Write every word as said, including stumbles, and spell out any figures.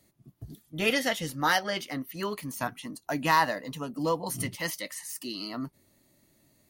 Data such as mileage and fuel consumptions are gathered into a global statistics scheme.